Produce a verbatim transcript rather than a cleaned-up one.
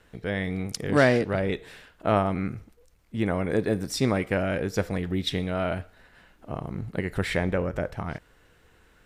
thing, right? Right. Um, you know, and it, it seemed like uh, it's definitely reaching a um, like a crescendo at that time.